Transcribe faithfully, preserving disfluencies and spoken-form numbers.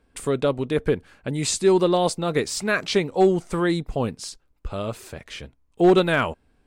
for a double dipping, and you steal the last nugget, snatching all three points. Perfection. Order now.